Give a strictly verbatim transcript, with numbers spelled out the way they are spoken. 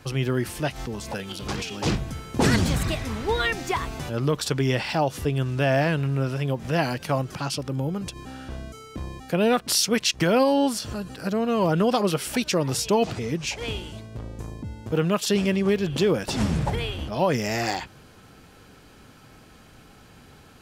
allows me to reflect those things eventually. I'm just getting warmed up. There looks to be a health thing in there, and another thing up there I can't pass at the moment. Can I not switch girls? I, I don't know. I know that was a feature on the store page, but I'm not seeing any way to do it. Oh yeah.